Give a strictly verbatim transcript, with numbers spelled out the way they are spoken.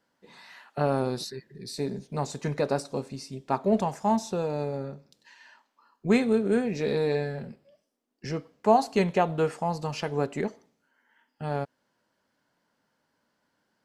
Euh, c'est, c'est- non, c'est une catastrophe ici. Par contre, en France, euh, oui, oui, oui, j'ai- je pense qu'il y a une carte de France dans chaque voiture.